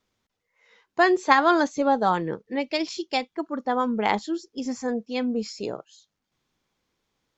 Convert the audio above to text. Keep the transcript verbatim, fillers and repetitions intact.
Pensava en la seva dona, en aquell xiquet que portava en braços, i se sentia ambiciós.